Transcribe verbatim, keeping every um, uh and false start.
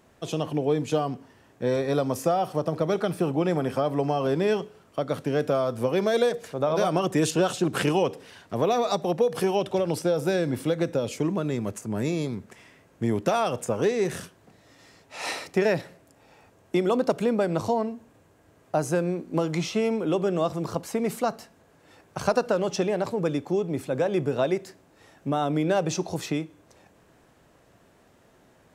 שאנחנו רואים שם אל המסך, ואתה מקבל כאן פרגונים, אני חייב לומר, ניר, אחר כך תראה את הדברים האלה. תודה רבה. אמרתי, יש ריח של בחירות, אבל אפרופו בחירות, כל הנושא הזה, מפלגת השולמנים, עצמאים, מיותר, צריך. תראה, אם לא מטפלים בהם נכון, אז הם מרגישים לא בנוח ומחפשים מפלט. אחת הטענות שלי, אנחנו בליכוד, מפלגה ליברלית, מאמינה בשוק חופשי,